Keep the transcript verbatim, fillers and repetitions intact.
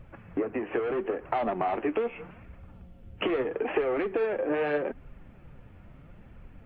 γιατί θεωρείται αναμάρτητος και θεωρείται ε,